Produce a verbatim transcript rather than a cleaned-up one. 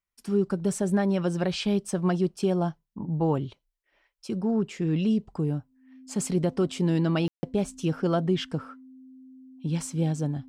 Чувствую, когда сознание возвращается в мое тело, боль. Тягучую, липкую, сосредоточенную на моих запястьях и лодыжках. Я связана.